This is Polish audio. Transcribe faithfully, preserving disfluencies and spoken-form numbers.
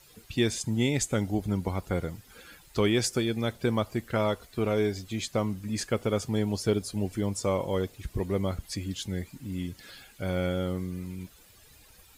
pies nie jest tam głównym bohaterem. To jest to jednak tematyka, która jest gdzieś tam bliska teraz mojemu sercu, mówiąca o jakichś problemach psychicznych i um,